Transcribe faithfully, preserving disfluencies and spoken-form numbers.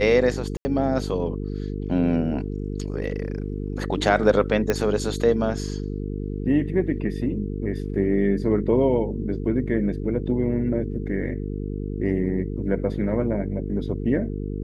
leer esos temas o um, eh, escuchar de repente sobre esos temas? Sí, fíjate que sí, este, sobre todo después de que en la escuela tuve un maestro que eh, pues, le apasionaba la, la filosofía.